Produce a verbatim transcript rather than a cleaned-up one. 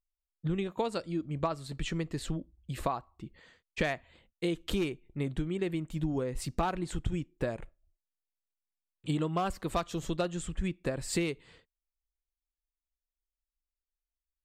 L'unica cosa, io mi baso semplicemente sui fatti, cioè è che nel duemilaventidue si parli su Twitter, Elon Musk faccia un sondaggio su Twitter se